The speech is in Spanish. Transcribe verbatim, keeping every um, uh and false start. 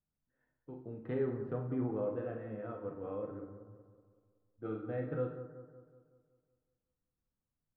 U- ¿Un qué? Un zombie jugador de la N B A, por favor. Dos metros.